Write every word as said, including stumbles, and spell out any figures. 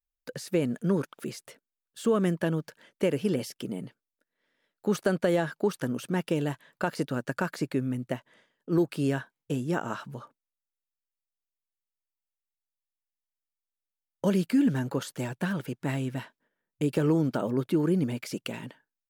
Sven Nordqvist. Suomentanut Terhi Leskinen. Kustantaja Kustannus Mäkelä kaksituhattakaksikymmentä. Lukija Eija Ahvo. Oli kylmän kostea talvipäivä, eikä lunta ollut juuri nimeksikään.